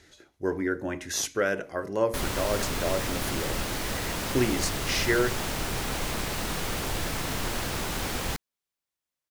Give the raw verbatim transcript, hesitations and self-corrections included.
where we are going to spread our love for dogs and dogs in the field. Please share